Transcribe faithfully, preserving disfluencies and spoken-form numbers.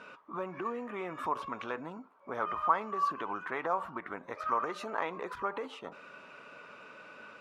When doing reinforcement learning, we have to find a suitable trade-off between exploration and exploitation.